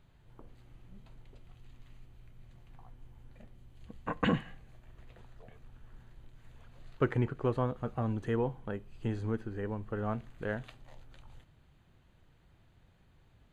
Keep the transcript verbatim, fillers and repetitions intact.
But can you put clothes on on the table? Like, can you just move it to the table and put it on there?